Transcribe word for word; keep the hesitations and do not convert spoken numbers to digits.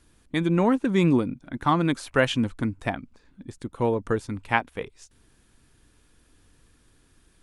In the north of England, a common expression of contempt is to call a person cat-faced.